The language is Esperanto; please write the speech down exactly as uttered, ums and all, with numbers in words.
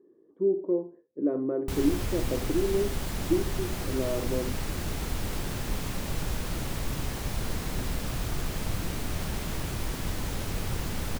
Tuko, la malfeliĉa patrino, viŝis larmon.